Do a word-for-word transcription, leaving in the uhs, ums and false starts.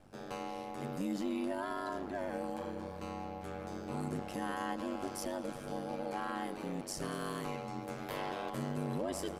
And here's a young girl on the kind of a telephone line through time, and the voice of